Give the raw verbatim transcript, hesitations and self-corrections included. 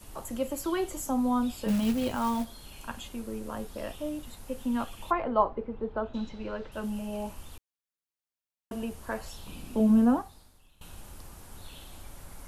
to give this away to someone, so maybe I'll actually really like it. Okay, just picking up quite a lot because this does seem to be like a more heavily pressed formula.